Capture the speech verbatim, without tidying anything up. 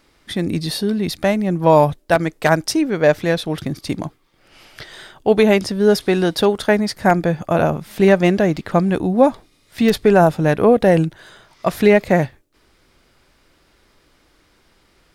i det sydlige Spanien, hvor der med garanti vil være flere solskinstimer. O B har indtil videre spillet to træningskampe, og der er flere venter i de kommende uger. Fire spillere har forladt Ådalen, og flere kan